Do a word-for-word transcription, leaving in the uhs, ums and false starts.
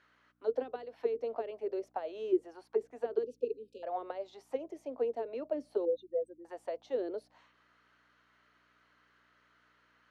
No trabalho feito em quarenta e dois países, os pesquisadores perguntaram a mais de cento e cinquenta mil pessoas de dez a dezessete anos